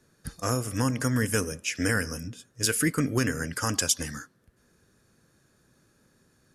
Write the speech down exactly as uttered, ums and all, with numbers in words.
of Montgomery Village, Maryland, is a frequent winner and contest namer.